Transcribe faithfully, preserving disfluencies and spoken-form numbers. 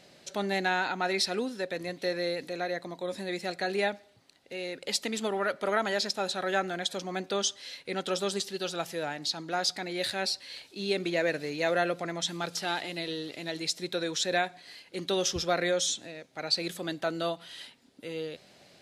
Responden a, a Madrid Salud, dependiente de, del área, como conocen, de vicealcaldía. Este mismo programa ya se está desarrollando en estos momentos en otros dos distritos de la ciudad, en San Blas, Canillejas y en Villaverde. Y ahora lo ponemos en marcha en el, en el distrito de Usera, en todos sus barrios, eh, para seguir fomentando eh,